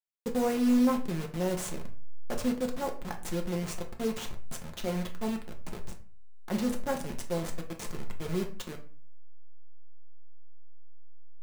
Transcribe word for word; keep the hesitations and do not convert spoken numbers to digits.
The boy knew nothing of nursing, but he could help Patsy administer potions and change complexes, and his presence was a distinct relief to him.